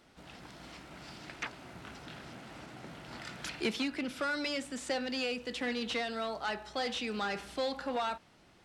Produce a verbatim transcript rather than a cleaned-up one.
If you confirm me as the seventy-eighth Attorney General, I pledge you my full cooperation